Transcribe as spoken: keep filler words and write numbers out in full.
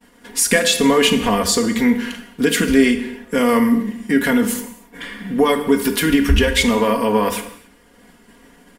sketch the motion path, so we can literally um, you kind of work with the two D projection of our, of our